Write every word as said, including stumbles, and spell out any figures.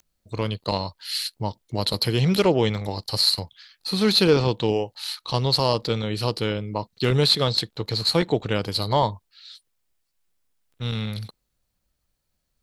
그러니까 막 맞아 되게 힘들어 보이는 것 같았어. 수술실에서도 간호사든 의사든 막 열 몇 시간씩도 계속 서 있고 그래야 되잖아. 음,